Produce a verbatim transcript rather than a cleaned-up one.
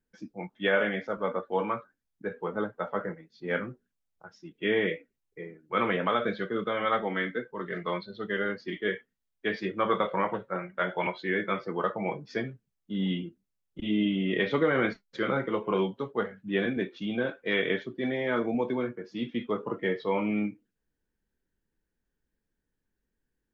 si confiar en esa plataforma después de la estafa que me hicieron. Así que, eh, bueno, me llama la atención que tú también me la comentes, porque entonces eso quiere decir que, que sí es una plataforma pues tan, tan conocida y tan segura como dicen. Y, y eso que me mencionas de que los productos pues vienen de China, eh, ¿eso tiene algún motivo en específico? ¿Es porque son